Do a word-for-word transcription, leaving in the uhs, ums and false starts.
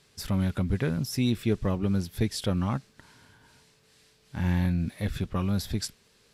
from your computer and see if your problem is fixed or not. And if your problem is fixed,